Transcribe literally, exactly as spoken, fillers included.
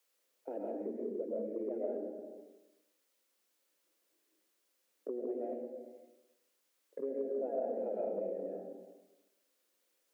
อ่านหนังสือวันนี้หรือยังดูไหมเรื่องการทำอะไรนะ